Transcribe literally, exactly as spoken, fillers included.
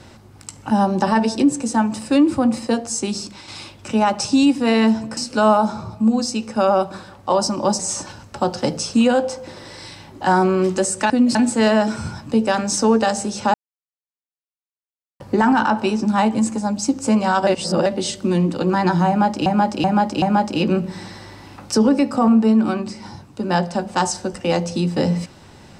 Ähm, da habe ich insgesamt fünfundvierzig kreative Künstler, Musiker aus dem Osten porträtiert. Ähm, das Ganze begann so, dass ich halt lange Abwesenheit, insgesamt siebzehn Jahre, so Elbisch Gmünd und meine Heimat, Heimat, Heimat, Heimat eben zurückgekommen bin und bemerkt habe, was für kreative